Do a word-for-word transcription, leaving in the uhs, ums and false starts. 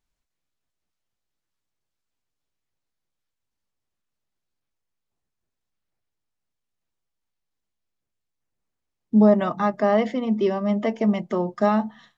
Bueno, acá definitivamente que me toca.